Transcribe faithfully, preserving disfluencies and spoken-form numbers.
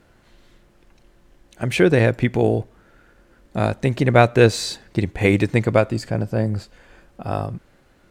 I'm sure they have people uh, thinking about this, getting paid to think about these kind of things. Um,